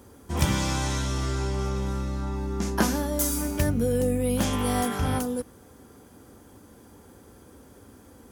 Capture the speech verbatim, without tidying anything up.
I'm remembering that holiday.